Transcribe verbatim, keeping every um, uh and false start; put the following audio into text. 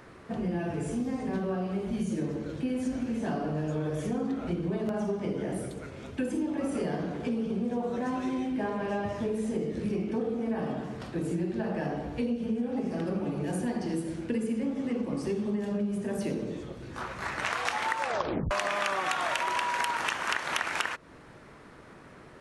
De la resina agroalimenticio que es utilizado en la elaboración de nuevas botellas. Recibe presea el ingeniero Jaime Cámara G C, director general. Recibe placa el ingeniero Alejandro Molina Sánchez, presidente del Consejo de Administración.